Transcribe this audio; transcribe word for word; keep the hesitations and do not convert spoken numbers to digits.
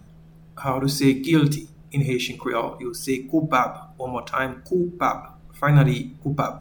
how to say guilty in Haitian Creole. You say coupable. One more time, coupable. Finally, coupable.